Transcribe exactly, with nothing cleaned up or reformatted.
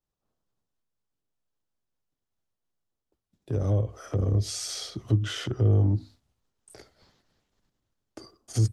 Ja, ja, es ist wirklich, ähm, es ist